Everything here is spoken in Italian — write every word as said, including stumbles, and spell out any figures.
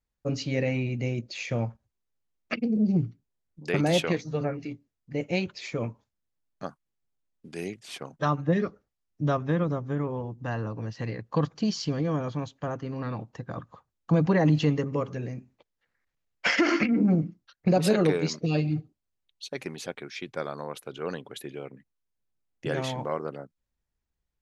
consiglierei The Eight Show. The A me è Show. piaciuto tantissimo. The Eight Show. Ah, The Show. Davvero, davvero, davvero bella come serie. Cortissima, io me la sono sparata in una notte, calco. Come pure Alice in the Borderland. Davvero l'ho vista in... Sai che mi sa che è uscita la nuova stagione in questi giorni di Alice in No, Borderland?